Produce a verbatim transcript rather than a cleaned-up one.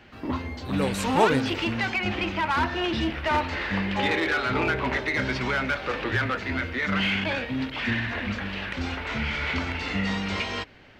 Los jóvenes. Chiquito, que deprisa vas, mijito. Quiero ir a la luna, con que fíjate si voy a andar tortugueando aquí en la tierra.